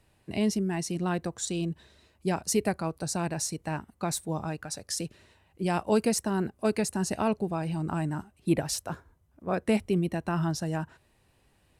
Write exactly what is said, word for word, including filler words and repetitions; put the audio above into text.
ensimmäisiin laitoksiin ja sitä kautta saada sitä kasvua aikaiseksi. Ja oikeastaan, oikeastaan se alkuvaihe on aina hidasta. Tehtiin mitä tahansa ja